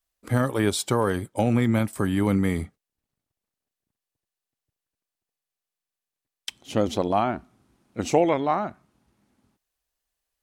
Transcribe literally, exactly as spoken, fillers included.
Apparently a story only meant for you and me. So it's a lie. It's all a lie.